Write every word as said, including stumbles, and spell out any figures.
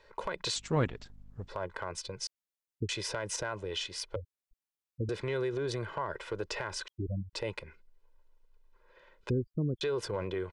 "Quite destroyed it," replied Constance, and she sighed sadly as she spoke, as if nearly losing heart for the task she had undertaken. "There is so much ill to undo,